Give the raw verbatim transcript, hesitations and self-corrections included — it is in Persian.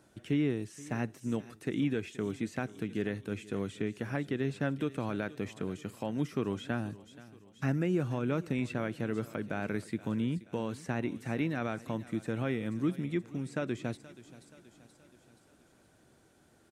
که صد نقطه‌ای داشته باشی، صد تا گره داشته باشه که هر گرهش هم دو تا حالت داشته باشه، خاموش و روشن، همه ی حالات این شبکه رو بخوای بررسی کنی با سریع ترین ابر کامپیوترهای امروز میگه پانصد و شصت